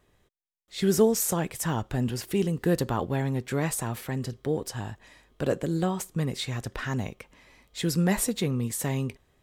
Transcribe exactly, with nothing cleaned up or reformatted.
She was all psyched up and was feeling good about wearing a dress our friend had bought her, but at the last minute she had a panic. She was messaging me saying,